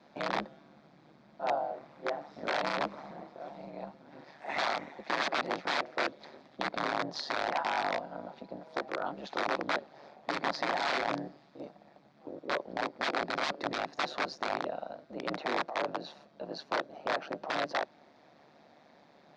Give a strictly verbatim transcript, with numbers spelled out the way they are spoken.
And, uh, yes, right. So here you go. Um, if you look at his right foot, you can even see how, I don't know if you can flip around just a little bit, you can see how when, what, what, what would look to be, if this was the, uh, the interior part of his, of his foot, he actually points up